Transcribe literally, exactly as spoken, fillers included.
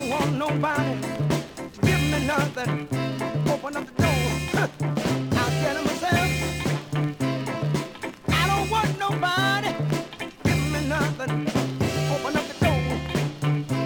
want nobody to give me nothing. Open up the door, I'll get it myself. I don't want nobody to give me nothing.